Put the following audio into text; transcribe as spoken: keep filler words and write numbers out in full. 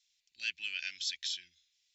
Light blue at M six soon.